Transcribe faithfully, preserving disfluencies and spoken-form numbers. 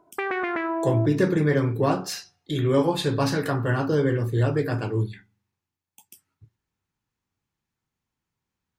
Compite primero en quads y luego se pasa al Campeonato de Velocidad de Cataluña.